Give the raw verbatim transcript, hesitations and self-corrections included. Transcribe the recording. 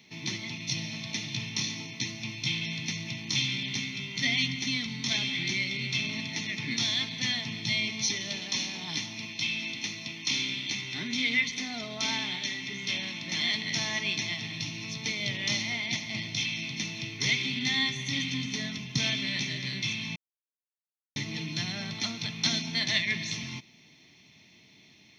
Thank you, my creator, Mother Nature. I'm here so I deserve that body and spirit. Recognize sisters and brothers, and you love all the others.